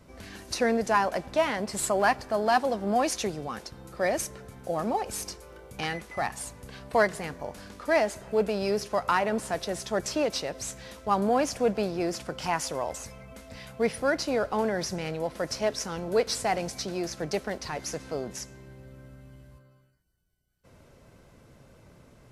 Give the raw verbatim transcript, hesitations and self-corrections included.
Turn the dial again to select the level of moisture you want, crisp or moist, and press. For example, crisp would be used for items such as tortilla chips, while moist would be used for casseroles. Refer to your owner's manual for tips on which settings to use for different types of foods.